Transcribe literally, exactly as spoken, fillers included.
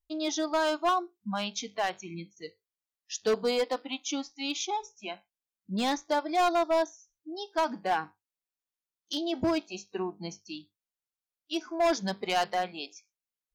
И не желаю вам, мои читательницы, чтобы это предчувствие счастья не оставляло вас никогда. И не бойтесь трудностей. Их можно преодолеть.